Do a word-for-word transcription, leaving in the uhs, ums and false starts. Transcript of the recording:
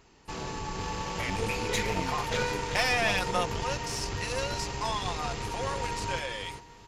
And the Blitz is on for Wednesday.